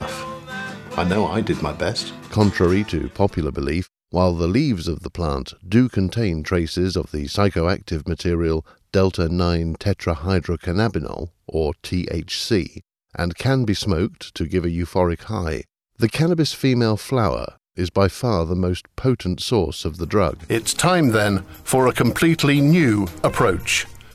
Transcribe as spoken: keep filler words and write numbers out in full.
I know I did my best. Contrary to popular belief, while the leaves of the plant do contain traces of the psychoactive material delta nine tetrahydrocannabinol, or T H C, and can be smoked to give a euphoric high, the cannabis female flower is by far the most potent source of the drug. It's time then for a completely new approach.